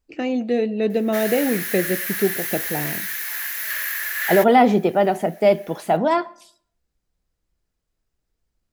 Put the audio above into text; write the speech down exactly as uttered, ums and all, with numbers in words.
Quand il de le demandait ou il le faisait plutôt pour te plaire? Alors là, j'étais pas dans sa tête pour savoir.